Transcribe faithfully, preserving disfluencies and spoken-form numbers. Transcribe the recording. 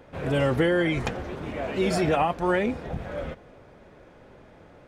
that are very easy to operate.